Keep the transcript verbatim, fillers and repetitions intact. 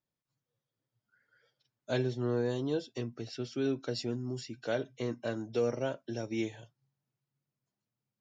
A los nueve años empezó su educación musical en Andorra la Vieja.